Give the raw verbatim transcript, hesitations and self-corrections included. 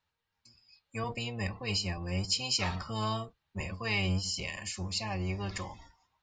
油柄美喙藓为青藓科美喙藓属下的一个种。